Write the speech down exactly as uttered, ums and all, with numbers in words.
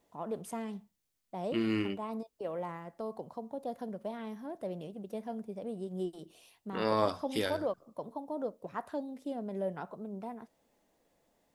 có điểm sai. Đấy, thành Ừ. ra như kiểu là tôi cũng không có chơi thân được với ai hết, tại vì nếu như bị chơi thân thì sẽ bị dị nghị, mà cũng Ờ, không có dạ. được cũng không có được quá thân khi mà mình lời nói của mình ra nó